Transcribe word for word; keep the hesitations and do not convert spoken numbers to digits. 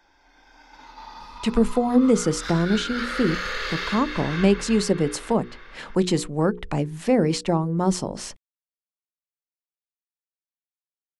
To perform this astonishing feat, the cockle makes use of its foot, which is worked by very strong muscles.